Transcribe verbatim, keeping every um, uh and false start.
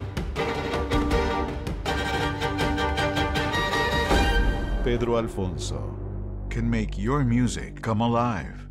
Pedro Alfonso can make your music come alive.